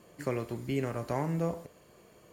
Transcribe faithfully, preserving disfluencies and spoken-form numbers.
Piccolo tubino rotondo